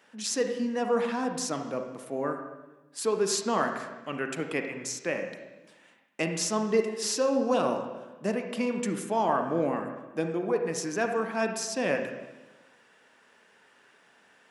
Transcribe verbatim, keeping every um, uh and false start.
said he never had summed up before, so the Snark undertook it instead, and summed it so well that it came to far more than the witnesses ever had said.